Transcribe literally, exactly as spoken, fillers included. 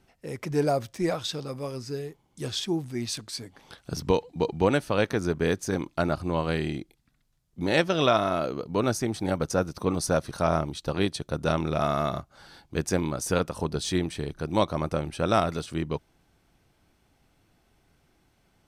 כדי להבטיח שהדבר הזה ישוב וישגשג. אז בוא, בוא, בוא נפרק את זה בעצם, אנחנו הרי, מעבר ל... בוא נשים שנייה בצד את כל נושא ההפיכה המשטרית שקדם ל... בעצם עשרת החודשים שקדמו הקמת הממשלה עד לשביעי באוקטובר.